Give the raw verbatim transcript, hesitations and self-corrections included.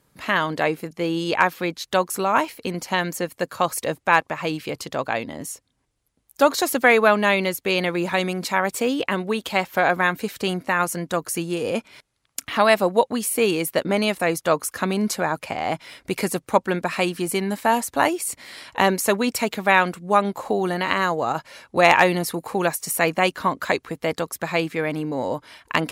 pounds over the average dog's life in terms of the cost of bad behaviour to dog owners. Dogs Trust are very well known as being a rehoming charity, and we care for around fifteen thousand dogs a year. However, what we see is that many of those dogs come into our care because of problem behaviours in the first place. Um, so we take around one call an hour where owners will call us to say they can't cope with their dog's behaviour anymore and